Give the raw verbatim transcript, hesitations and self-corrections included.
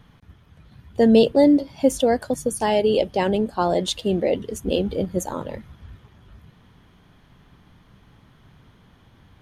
The Maitland Historical Society of Downing College, Cambridge is named in his honour.